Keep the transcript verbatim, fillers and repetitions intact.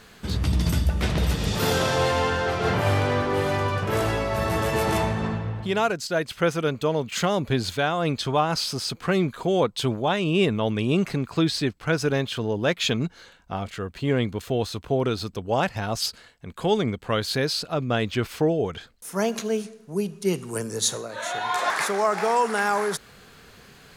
United States President Donald Trump is vowing to ask the Supreme Court to weigh in on the inconclusive presidential election after appearing before supporters at the White House and calling the process a major fraud. Frankly, we did win this election. So our goal now is